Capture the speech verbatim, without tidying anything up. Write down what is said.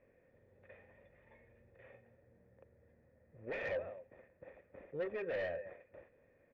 Wow! Look at that!